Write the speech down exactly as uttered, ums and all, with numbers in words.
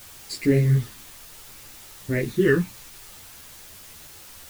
string right here.